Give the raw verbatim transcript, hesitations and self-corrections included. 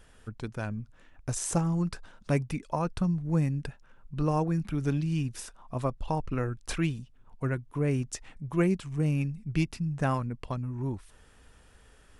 to them, a sound like the autumn wind blowing through the leaves of a poplar tree, or a great, great rain beating down upon a roof.